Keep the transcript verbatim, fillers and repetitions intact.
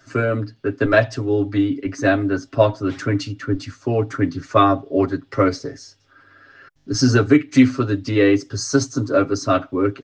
confirmed that the matter will be examined as part of the twenty twenty-four twenty-five audit process. This is a victory for the D A's persistent oversight work